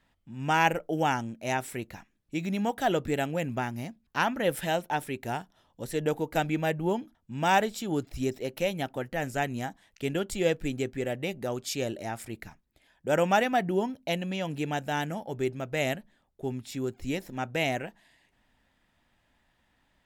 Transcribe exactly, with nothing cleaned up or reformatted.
mar wang' e Afrika. Higni mokalo piero ang'wen bang'e, Amref Health Africa osedoko kambi maduong' mar chiwo thieth e Kenya kod Tanzania kendo tiyo e pinje piero adek gauchiel e Afrika. Dwaro mare maduong' en miyo ngima dhano obed maber kuom chiwo thieth maber